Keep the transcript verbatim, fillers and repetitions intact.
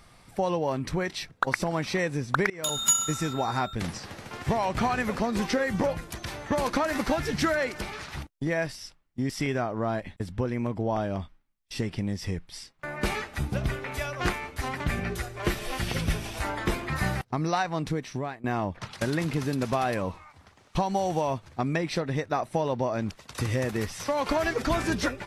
follower on Twitch or someone shares this video, this is what happens. Bro, I can't even concentrate, bro. Bro, I can't even concentrate. Yes, you see that right. It's Bully Maguire shaking his hips. I'm live on Twitch right now. The link is in the bio. Come over and make sure to hit that follow button to hear this. Bro, I can't even concentrate.